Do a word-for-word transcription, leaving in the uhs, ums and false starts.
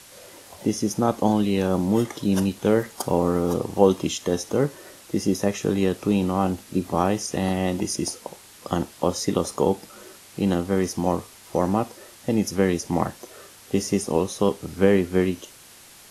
This is not only a multimeter or a voltage tester, this is actually a two-in-one device, and this is an oscilloscope in a very small format, and it's very smart. This is also very very